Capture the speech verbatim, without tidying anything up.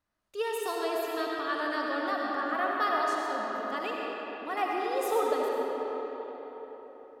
त्यस समयसीमा पालना गर्न बारम्बार असफल भएकाले मलाई रिस उठ्दैछ।